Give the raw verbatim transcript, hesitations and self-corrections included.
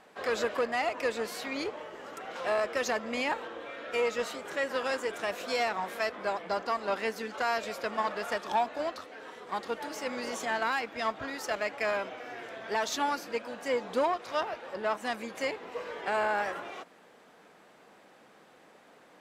Que je connais, que je suis, euh, que j'admire. Et je suis très heureuse et très fière en fait d'entendre le résultat justement de cette rencontre entre tous ces musiciens-là. Et puis en plus avec euh, la chance d'écouter d'autres, leurs invités. Euh,